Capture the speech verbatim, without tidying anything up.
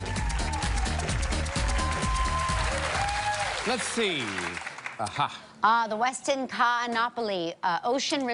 Let's see. Aha. Ah, the Westin Ka Annapolis uh, Ocean